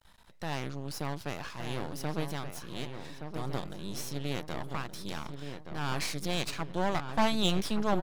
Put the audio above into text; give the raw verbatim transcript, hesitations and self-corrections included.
代入消费，还有消费降级等等的一系列的话题啊。那时间也差不多了，欢迎听众